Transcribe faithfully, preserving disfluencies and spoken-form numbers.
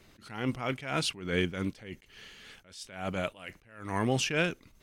crime podcasts where they then take a stab at like paranormal shit.